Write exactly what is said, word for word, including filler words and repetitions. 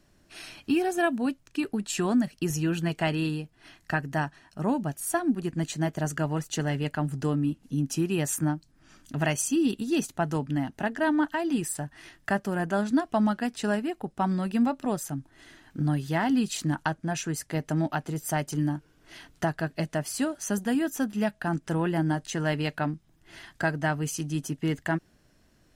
И разработки ученых из Южной Кореи, когда робот сам будет начинать разговор с человеком в доме. Интересно. В России есть подобная программа «Алиса», которая должна помогать человеку по многим вопросам. Но я лично отношусь к этому отрицательно, так как это все создается для контроля над человеком. Когда вы сидите перед компьютером,